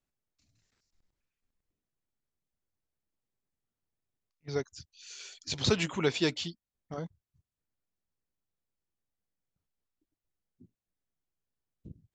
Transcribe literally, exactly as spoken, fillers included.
Exact. C'est pour ça, du coup, la fille à qui? Ouais.